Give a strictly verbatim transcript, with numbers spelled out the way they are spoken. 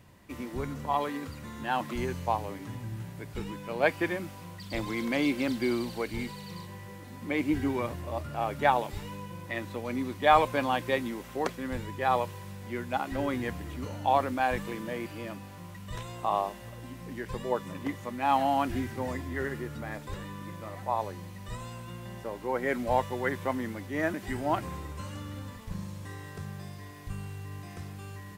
He wouldn't follow you. Now he is following you because we collected him and we made him do what he made him do a, a, a gallop. And so when he was galloping like that and you were forcing him into the gallop, you're not knowing it, but you automatically made him uh, your subordinate. He, from now on, he's going, you're his master. He's going to follow you. So go ahead and walk away from him again if you want.